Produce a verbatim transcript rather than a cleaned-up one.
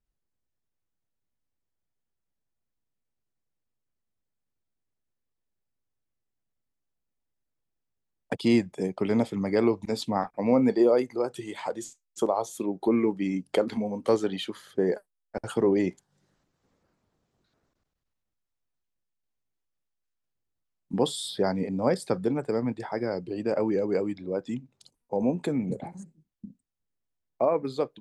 اكيد كلنا في المجال وبنسمع عموما الاي اي دلوقتي حديث العصر، وكله بيتكلم ومنتظر يشوف اخره ايه. بص، يعني ان هو يستبدلنا تماما دي حاجه بعيده قوي قوي قوي دلوقتي. هو ممكن. اه بالظبط.